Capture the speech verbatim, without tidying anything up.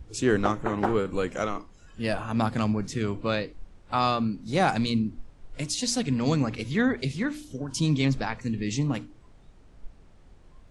So you're knocking on wood. Like, I don't... Yeah, I'm knocking on wood too. But, um, yeah, I mean, it's just, like, annoying. Like, if you're if you're fourteen games back in the division, like,